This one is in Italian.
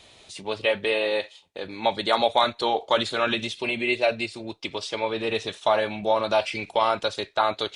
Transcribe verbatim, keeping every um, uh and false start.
Si potrebbe, eh, mo vediamo quanto, quali sono le disponibilità di tutti, possiamo vedere se fare un buono da cinquanta, settanta